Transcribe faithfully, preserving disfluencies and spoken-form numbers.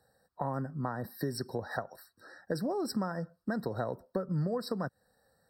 on my physical health, as well as my mental health, but more so my